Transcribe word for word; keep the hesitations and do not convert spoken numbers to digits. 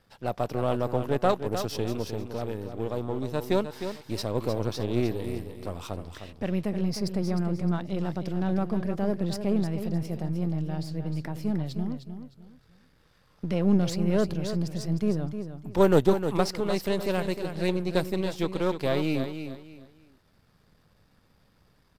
La patronal no ha concretado, por eso seguimos en clave de huelga y movilización y es algo que vamos a seguir eh, trabajando. Permita que le insiste ya una última. Eh, la patronal no ha concretado, pero es que hay una diferencia también en las reivindicaciones, ¿no? De unos y de otros en este sentido. Bueno, yo más que una diferencia en las reivindicaciones, yo creo que hay